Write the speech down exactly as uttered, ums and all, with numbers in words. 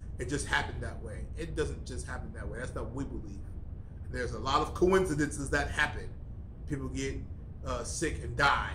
it just happened that way. It doesn't just happen that way. That's not what we believe. There's a lot of coincidences that happen. People get uh, sick and die.